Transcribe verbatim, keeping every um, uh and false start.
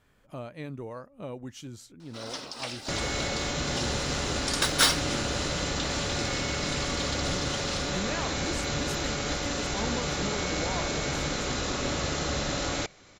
uh, Andor, uh, which is, you know, obviously. And now this, this thing is almost more noir.